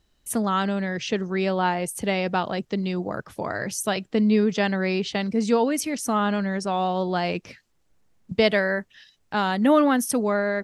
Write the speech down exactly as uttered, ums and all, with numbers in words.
salon owners should realize today about like the new workforce, like the new generation? Because you always hear salon owners all like bitter. Uh, no one wants to work.